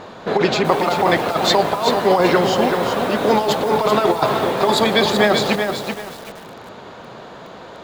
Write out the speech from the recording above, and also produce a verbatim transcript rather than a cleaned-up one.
Curitiba para conectar São Paulo com a região sul e com o nosso Paranaguá. Então são investimentos diversos, diversos.